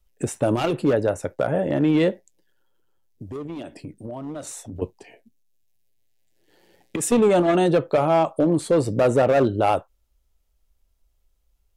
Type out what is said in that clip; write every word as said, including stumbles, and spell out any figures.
इस्तेमाल किया जा सकता है, यानी ये देवियां थी, मुअन्नस बुत थे। इसीलिए उन्होंने जब कहा उमसुस बजर लात,